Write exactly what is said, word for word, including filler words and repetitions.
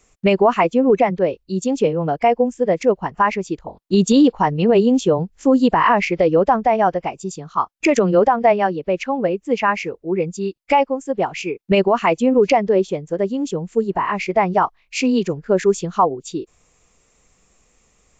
美国海军陆战队已经选用了该公司的这款发射系统，以及一款名为英雄负一百二十的游荡弹药的改机型号。这种游荡弹药也被称为自杀式无人机。该公司表示，美国海军陆战队选择的英雄负一百二十弹药是一种特殊型号武器。